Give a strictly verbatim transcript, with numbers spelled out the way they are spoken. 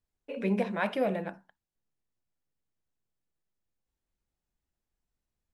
بينجح معاكي ولا لا؟